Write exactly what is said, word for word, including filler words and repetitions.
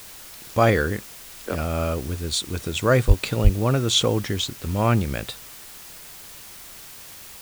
fire uh, with his with his rifle, killing one of the soldiers at the monument.